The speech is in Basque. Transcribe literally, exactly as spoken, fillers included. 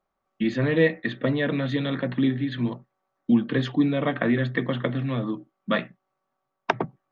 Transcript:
Izan ere, espainiar nazional-katolizismo ultraeskuindarrak adierazteko askatasuna du, bai.